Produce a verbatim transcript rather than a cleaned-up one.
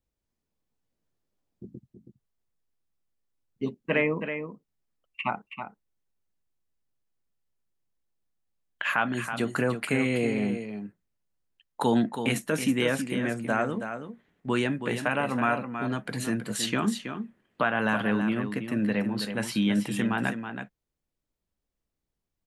Yo creo, creo, Ja- Ja- James, yo creo que con estas ideas que me has dado, voy a empezar a armar una presentación para la reunión que tendremos la siguiente semana